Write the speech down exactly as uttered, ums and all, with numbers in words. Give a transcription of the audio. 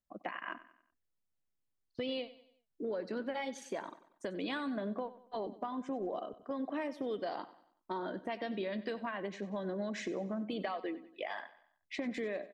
表达。所以我就在想，怎么样能够帮助我更快速的，呃，在跟别人对话的时候，能够使用更地道的语言，甚至